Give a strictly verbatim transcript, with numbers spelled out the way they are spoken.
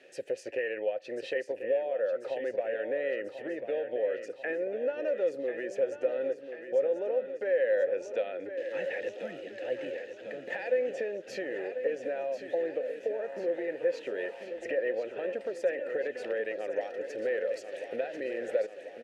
Sophisticated Watching the Shape of Water, Call Me By Your Name, Three Billboards, and none of those movies has done what A Little Bear has done. I've had a brilliant idea. Paddington two is now only the fourth movie in history to get a one hundred percent critics rating on Rotten Tomatoes, and that means that